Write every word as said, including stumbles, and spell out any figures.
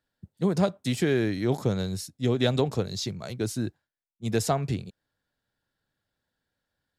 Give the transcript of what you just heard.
因为它的确有可能是有两种可能性嘛，一个是你的商品